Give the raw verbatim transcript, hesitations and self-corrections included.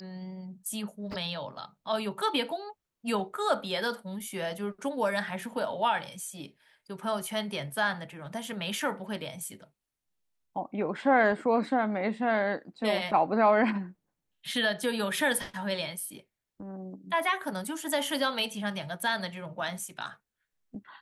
嗯，几乎没有了。哦，有个别公，有个别的同学，就是中国人，还是会偶尔联系，就朋友圈点赞的这种，但是没事儿不会联系的。哦，有事儿说事儿，没事儿就对，找不着人。是的，就有事儿才会联系。嗯，大家可能就是在社交媒体上点个赞的这种关系吧。